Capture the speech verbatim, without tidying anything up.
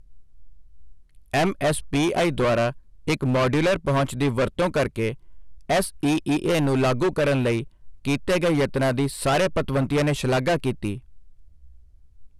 M S P ਆਈ ਦੁਆਰਾ ਇੱਕ modular ਪਹੁੰਚ ਦੀ ਵਰਤੋਂ ਕਰਕੇ ਐੱਸ ਈ ਈ ਏ ਨੂੰ ਲਾਗੂ ਕਰਨ ਲਈ ਕੀਤੇ ਗਏ ਯਤਨਾਂ ਦੀ ਸਾਰੇ ਪਤਵੰਤਿਆਂ ਨੇ ਸ਼ਲਾਘਾ ਕੀਤੀ।